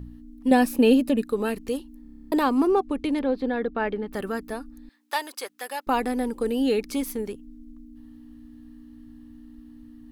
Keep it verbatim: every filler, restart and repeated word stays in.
నా స్నేహితుడి కుమార్తె తన అమ్మమ్మ పుట్టినరోజు నాడు పాడిన తర్వాత తాను చెత్తగా పాడాననుకొని ఏడ్చేసింది.